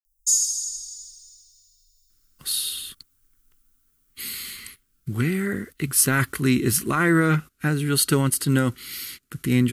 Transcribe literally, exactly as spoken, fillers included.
Where exactly is Lyra? Azriel still wants to know, but the angel